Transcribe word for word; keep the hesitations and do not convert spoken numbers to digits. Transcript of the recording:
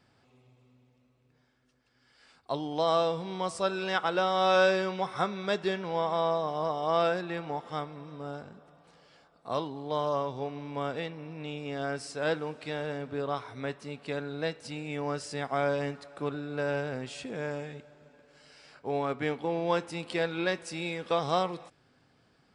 اللهم صل على محمد وآل محمد. اللهم إني أسألك برحمتك التي وسعت كل شيء وبقوتك التي قهرت